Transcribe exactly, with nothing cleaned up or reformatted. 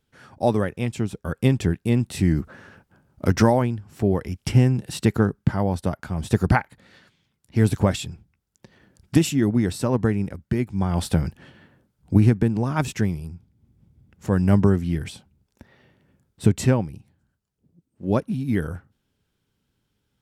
All the right answers are entered into a drawing for a ten sticker Powwows dot com sticker pack. Here's the question. This year, we are celebrating a big milestone. We have been live streaming for a number of years. So tell me, what year